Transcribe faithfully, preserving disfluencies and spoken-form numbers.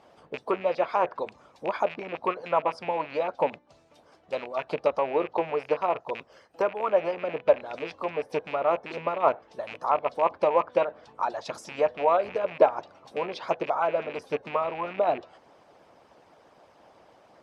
وبكل نجاحاتكم، وحابين يكون لنا بصمة وياكم لنواكب تطوركم وازدهاركم. تابعونا دايما ببرنامجكم استثمارات الإمارات لنتعرفوا أكتر وأكتر على شخصيات وايد أبدعت ونجحت بعالم الاستثمار والمال.